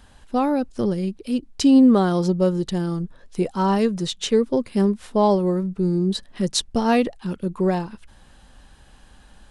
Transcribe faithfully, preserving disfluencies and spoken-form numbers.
Far up the lake, eighteen miles above the town, the eye of this cheerful camp follower of Boone's had spied out a graft.